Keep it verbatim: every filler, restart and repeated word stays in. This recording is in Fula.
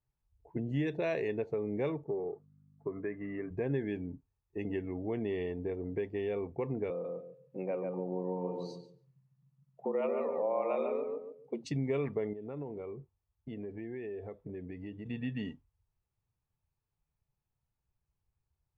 ko jiyata e natal ngal ko ko mbegeyel danewel e ngel woni e nder mbegeyal godngal ngal rose kural olal kuccingal bangi nanongal ina rewe hakkunde mbegeji ɗiɗi ɗi